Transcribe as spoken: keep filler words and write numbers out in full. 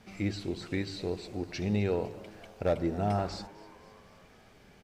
Isus Hristos učinio radi nas